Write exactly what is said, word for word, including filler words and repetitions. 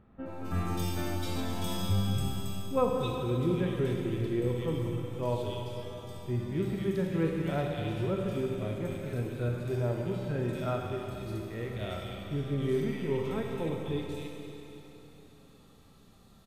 Welcome to the new decorating video from Hook Derby. These beautifully decorated items were produced by guest presenter renowned wood-turning artist Suzy Agar, using the original high-quality